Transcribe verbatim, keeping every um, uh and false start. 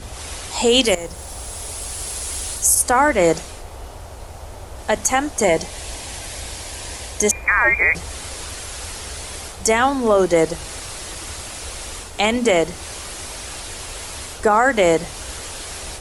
hated, started, attempted, decided, downloaded, ended, guarded,